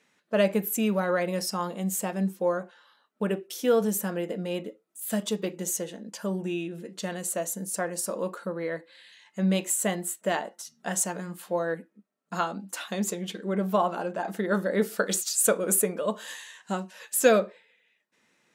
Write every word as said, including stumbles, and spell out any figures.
But I could see why writing a song in seven four would appeal to somebody that made such a big decision to leave Genesis and start a solo career. It makes sense that a seven four um, time signature would evolve out of that for your very first solo single. Um, so